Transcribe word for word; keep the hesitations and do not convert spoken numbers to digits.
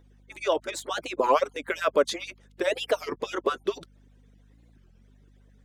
ઓફિસમાંથી બહાર નીકળ્યા પછી તેની કાર પર બંદૂક